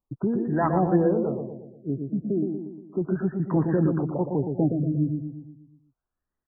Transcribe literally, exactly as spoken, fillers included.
que la rend réelle, et si c'est quelque chose qui concerne notre propre sensibilité,